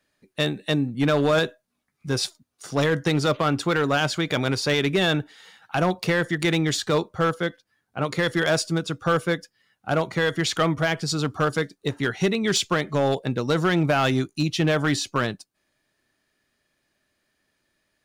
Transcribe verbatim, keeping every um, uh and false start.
And, and you know what? This flared things up on Twitter last week. I'm going to say it again. I don't care if you're getting your scope perfect. I don't care if your estimates are perfect. I don't care if your scrum practices are perfect. If you're hitting your sprint goal and delivering value each and every sprint,